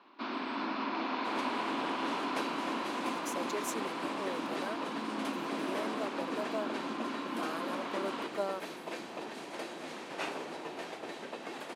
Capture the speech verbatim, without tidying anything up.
एक्साचेर cinema पळयतना V P N वापरनाका, नाजाल्यार परत तुका